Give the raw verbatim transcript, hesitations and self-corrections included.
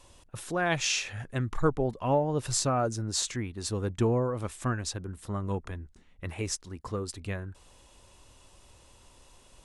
A flash empurpled all the facades in the street as though the door of a furnace had been flung open and hastily closed again.